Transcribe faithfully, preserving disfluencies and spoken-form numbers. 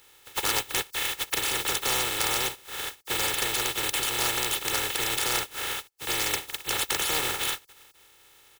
Colombia, que siempre ha estado del lado de la defensa de los derechos humanos, de la defensa de las personas.